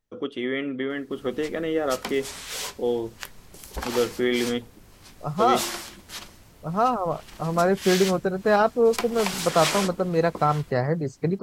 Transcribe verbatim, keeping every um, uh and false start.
कुछ इवेंट बिवेंट कुछ होते हैं क्या नहीं यार आपके वो उधर फील्ड में हाँ। कभी? हाँ हम- हमारे फील्डिंग होते रहते हैं। आपको मैं बताता हूँ मतलब मेरा काम क्या है बेसिकली।